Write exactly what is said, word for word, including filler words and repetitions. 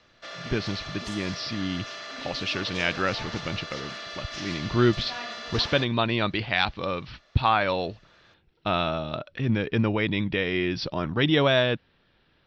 business for the D N C, also shares an address with a bunch of other left-leaning groups. We're spending money on behalf of Pyle uh, in the in the waning days on radio ads.